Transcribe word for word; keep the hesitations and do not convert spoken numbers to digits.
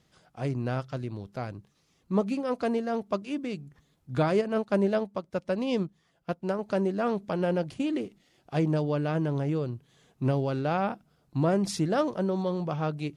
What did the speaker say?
ay nakalimutan. Maging ang kanilang pag-ibig, gaya ng kanilang pagtatanim at ng kanilang pananaghili ay nawala na ngayon. Nawala man silang anumang bahagi